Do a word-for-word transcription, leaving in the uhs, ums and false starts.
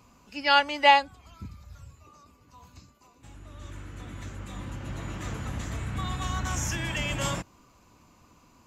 Kinyar mindent!